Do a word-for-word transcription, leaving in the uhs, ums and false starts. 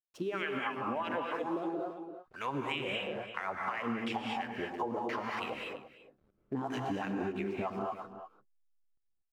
Here in that water cooler, long there, I'll buy you a have your own coffee. Now that you have moved yourself up,